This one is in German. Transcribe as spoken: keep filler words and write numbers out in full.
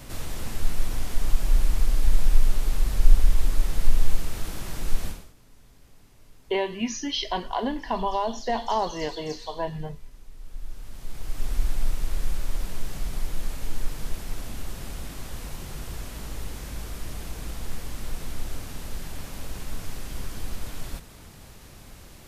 Er ließ sich an allen Kameras der A-Serie verwenden.